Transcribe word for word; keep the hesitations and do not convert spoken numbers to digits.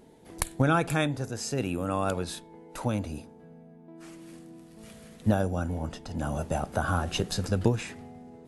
When I came to the city when I was twenty, no one wanted to know about the hardships of the bush.